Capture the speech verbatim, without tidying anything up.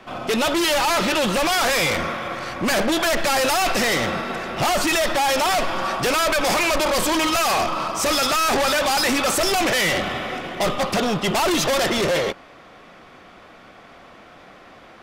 कि नबी आखिरुज़्ज़मा है, महबूबे कायनात हैं, हासिले कायनात जनाब मोहम्मद रसूलुल्लाह सल्लल्लाहु अलैहि वसल्लम हैं और पत्थरों की बारिश हो रही है।